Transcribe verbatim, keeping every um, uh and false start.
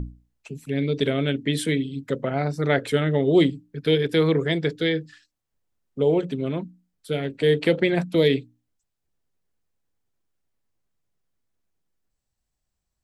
sufriendo tirado en el piso y capaz reacciona como, uy, esto, esto es urgente, esto es lo último, ¿no? O sea, ¿qué, qué opinas tú ahí?